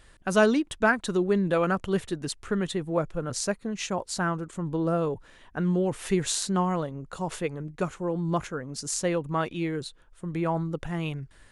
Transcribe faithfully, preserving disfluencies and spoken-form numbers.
As I leaped back to the window and uplifted this primitive weapon, a second shot sounded from below, and more fierce snarling, coughing, and guttural mutterings assailed my ears from beyond the pane.